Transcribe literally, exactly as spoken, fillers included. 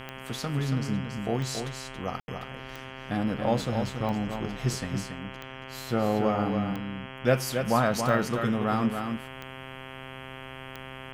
for some reason isn't voiced right, and it also has problems with hissing. So um, that's why I started looking around